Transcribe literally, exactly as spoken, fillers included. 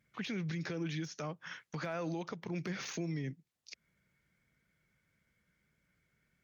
continuo brincando disso e tal, porque ela é louca por um perfume